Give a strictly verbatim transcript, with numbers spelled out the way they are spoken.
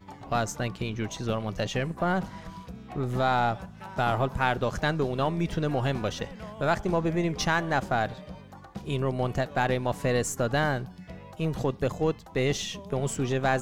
ها هستن که اینجور چیزها رو منتشر میکنن و به هر حال پرداختن به اونا میتونه مهم باشه. و وقتی ما ببینیم چند نفر این رو منت... برای ما فرستادن، این خود به خود بهش به اون سوژه وزن